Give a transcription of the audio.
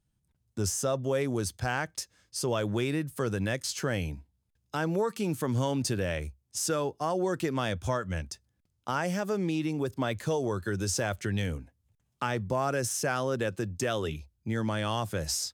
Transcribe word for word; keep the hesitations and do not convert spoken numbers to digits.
The subway was packed, so I waited for the next train. I'm working from home today, so I'll work at my apartment. I have a meeting with my coworker this afternoon. I bought a salad at the deli near my office.